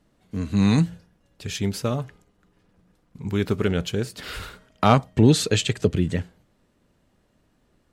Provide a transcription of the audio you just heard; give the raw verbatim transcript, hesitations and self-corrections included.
Mhm. Teším sa. Bude to pre mňa česť. A plus ešte kto príde?